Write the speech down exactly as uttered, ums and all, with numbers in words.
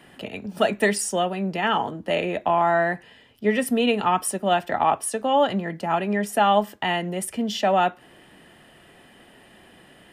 like they're slowing down. They are, you're just meeting obstacle after obstacle and you're doubting yourself. And this can show up